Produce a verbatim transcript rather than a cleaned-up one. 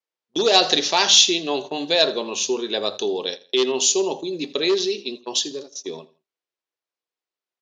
Due altri fasci non convergono sul rilevatore e non sono quindi presi in considerazione.